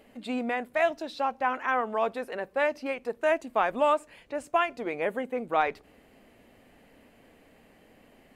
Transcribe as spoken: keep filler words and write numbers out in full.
G-men failed to shut down Aaron Rodgers in a thirty-eight to thirty-five loss despite doing everything right.